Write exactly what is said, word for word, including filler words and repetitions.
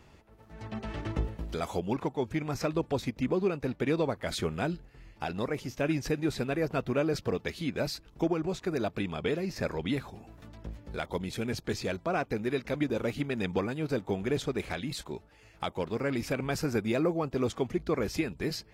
Tlajomulco confirma saldo positivo durante el periodo vacacional, al no registrar incendios en áreas naturales protegidas, como el Bosque de la Primavera y Cerro Viejo. La Comisión Especial para atender el cambio de régimen en Bolaños del Congreso de Jalisco acordó realizar mesas de diálogo ante los conflictos recientes